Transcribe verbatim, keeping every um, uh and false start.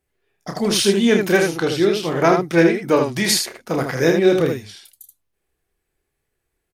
Aconseguí en tres ocasions el Gran Premi del Disc de l'Acadèmia de París.